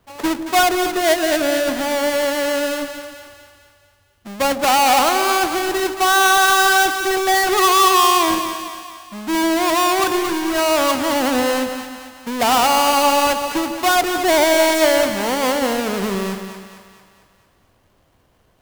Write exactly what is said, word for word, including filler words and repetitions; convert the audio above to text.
पर दिल है बज़ाहिर फासले हों दूरियां हैं लाख पर्दे हैं